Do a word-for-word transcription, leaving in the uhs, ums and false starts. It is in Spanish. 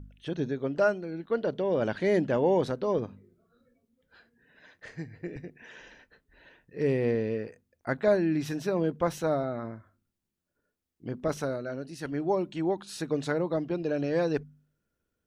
Yo te estoy contando, le cuento a todo, a la gente, a vos, a todo. eh, acá el licenciado me pasa me pasa la noticia. Milwaukee Bucks se consagró campeón de la N B A de